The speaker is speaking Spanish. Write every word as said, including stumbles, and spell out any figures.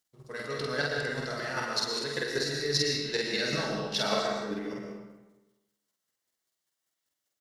Por ejemplo, tu novia te pregunta, ¿me amas? ¿Vos le querés decir que sí? Le dirías no, chao, se pudrió.